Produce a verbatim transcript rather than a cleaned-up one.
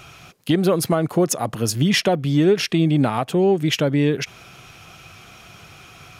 Geben Sie uns mal einen Kurzabriss. Wie stabil stehen die NATO? Wie stabil